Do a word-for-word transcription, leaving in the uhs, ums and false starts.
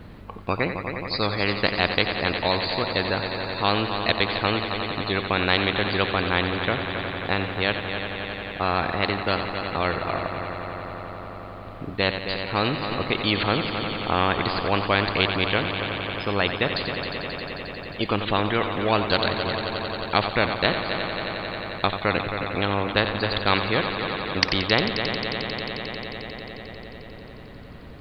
Okay, so here is the apex, and also is the horns, apex horns zero point nine meter, zero point nine meter, and here uh, here is the our uh, depth horns, okay, eve horns, uh, it is one point eight meter. So like that you can find your wall data here. After that, after you know that, just come here, design,